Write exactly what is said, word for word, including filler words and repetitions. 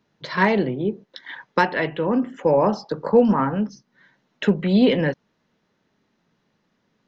entirely, but I don't force the commands to be in a